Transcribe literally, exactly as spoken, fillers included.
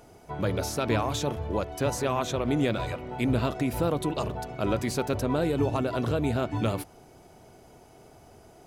بين السابع عشر والتاسع عشر من يناير. إنها قيثارة الأرض التي ستتمايل على أنغامها نهف